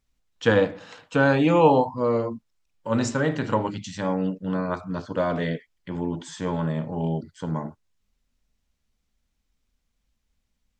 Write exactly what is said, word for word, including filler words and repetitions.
Cioè, cioè io eh, onestamente trovo che ci sia un- una naturale evoluzione o insomma